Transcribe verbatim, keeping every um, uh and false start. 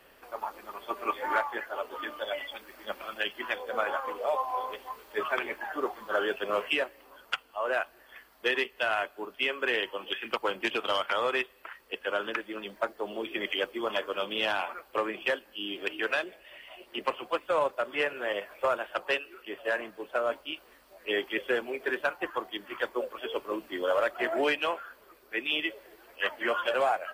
estamos haciendo nosotros, gracias a la presidenta de la Nación, Cristina Fernández de Kirchner, el tema de la fibra óptica, pensar en el futuro frente a la biotecnología. Ahora, ver esta curtiembre con trescientos cuarenta y ocho trabajadores este, realmente tiene un impacto muy significativo en la economía provincial y regional. Y por supuesto también eh, todas las A P E N que se han impulsado aquí, eh, que es muy interesante porque implica todo un proceso productivo. La verdad que es bueno venir eh, y observar